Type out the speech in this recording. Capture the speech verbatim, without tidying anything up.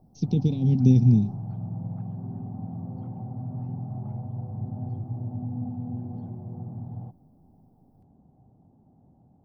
उसके पिरामिड देखने।